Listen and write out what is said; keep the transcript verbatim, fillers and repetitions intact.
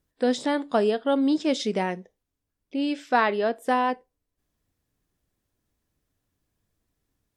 داشتن قایق را می کشیدند. لیف فریاد زد.